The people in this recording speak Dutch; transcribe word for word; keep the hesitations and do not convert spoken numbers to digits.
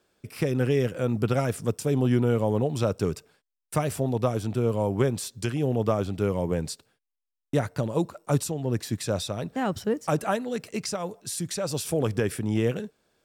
Ik genereer een bedrijf wat twee miljoen euro in omzet doet. vijfhonderdduizend euro winst, driehonderdduizend euro winst. Ja, kan ook uitzonderlijk succes zijn. Ja, absoluut. Uiteindelijk, ik zou succes als volgt definiëren.